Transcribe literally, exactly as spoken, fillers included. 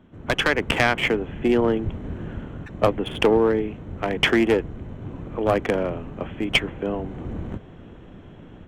I try to capture the feeling of the story. I treat it like a, a feature film.